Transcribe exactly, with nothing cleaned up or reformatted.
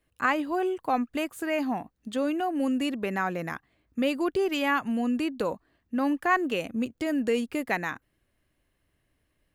ᱟᱭᱦᱳᱞ complex ᱨᱮ ᱦᱚᱸ ᱡᱚᱭᱱᱚ ᱢᱩᱱᱫᱤᱨ ᱵᱮᱱᱟᱣ ᱞᱮᱱᱟ ᱾ ᱢᱮᱜᱩᱴᱤ ᱨᱮᱭᱟᱜ ᱢᱩᱱᱫᱤᱨ ᱫᱚ ᱱᱚᱝᱠᱟᱱ ᱜᱮ ᱢᱤᱫᱴᱟᱝ ᱫᱟᱹᱭᱠᱟᱹ ᱠᱟᱱᱟ ᱾